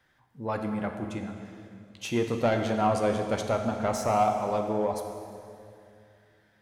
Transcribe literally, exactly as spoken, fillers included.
Vladimíra Putina. Či je to tak, že naozaj, že tá štátna kasa, alebo